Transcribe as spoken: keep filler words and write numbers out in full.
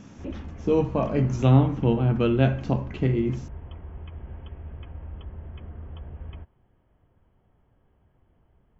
So for example, I have a laptop case.